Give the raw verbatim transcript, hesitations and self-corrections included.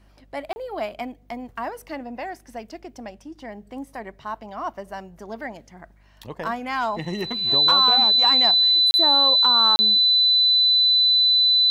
But anyway, and, and I was kind of embarrassed because I took it to my teacher and things started popping off as I'm delivering it to her. Okay. I know. Don't want um, that. Yeah, I know. So, um,